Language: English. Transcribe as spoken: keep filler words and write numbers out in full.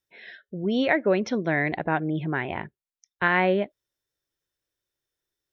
We are going to learn about Nehemiah. I